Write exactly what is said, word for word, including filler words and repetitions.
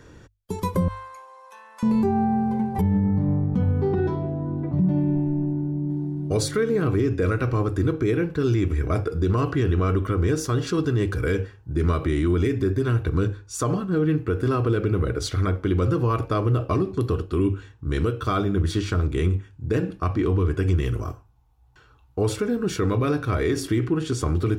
ඔස්ට්‍රේලියාවේ දැනට පවතින parental leave හෙවත් දෙමාපිය නිවාඩු ක්‍රමය සංශෝධනය කර දෙමාපිය යුවලේ දෙදෙනාටම සමානවරින් ප්‍රතිලාභ ලැබෙන වැඩසටහනක් පිළිබඳ වාර්තා වන අලුත්ම තොරතුරු මෙම කාලින විශේෂාංගයෙන් දැන් අපි ඔබ වෙත ගෙනෙනවා. ඔස්ට්‍රේලියානු ශ්‍රම බලකායේ ස්ත්‍රී පුරුෂ සමතුලිත